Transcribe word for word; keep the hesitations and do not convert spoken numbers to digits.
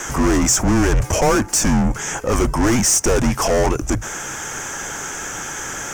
Grace. We're in part two of a great study called the